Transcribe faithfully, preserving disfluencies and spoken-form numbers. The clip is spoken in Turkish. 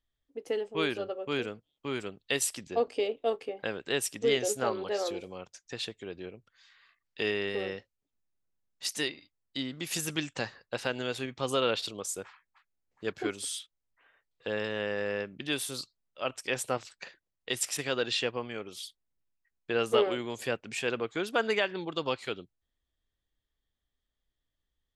Bir telefonunuza Buyurun, da bakayım. buyurun, buyurun. Eskidi. Okey, okey. Evet, eskidi. Buyurun, Yenisini tamam, almak devam edin. istiyorum artık. Teşekkür ediyorum. Hı. Ee, işte e, bir fizibilite, efendime söyleyeyim bir pazar araştırması yapıyoruz. Ee, biliyorsunuz artık esnaflık eskisi kadar iş yapamıyoruz. Biraz daha Hı. uygun fiyatlı bir şeylere bakıyoruz. Ben de geldim burada bakıyordum.